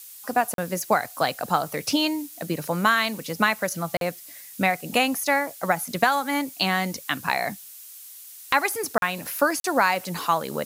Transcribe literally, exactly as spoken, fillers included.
about some of his work, like Apollo thirteen, A Beautiful Mind, which is my personal fave, American Gangster, Arrested Development, and Empire. Ever since Brian first arrived in Hollywood